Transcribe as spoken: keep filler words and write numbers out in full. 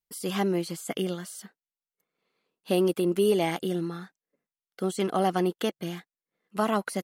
hämyisessä illassa. Hengitin viileää ilmaa. Tunsin olevani kepeä, varaukset